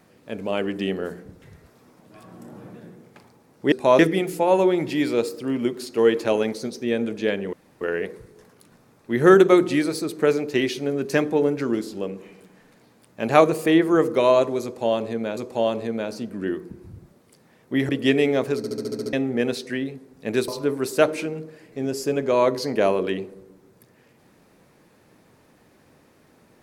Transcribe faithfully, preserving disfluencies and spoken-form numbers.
and my Redeemer. We have been following Jesus through Luke's storytelling since the end of January. We heard about Jesus' presentation in the temple in Jerusalem and how the favor of God was upon him as upon him as he grew. We heard the beginning of his ministry and his positive reception in the synagogues in Galilee.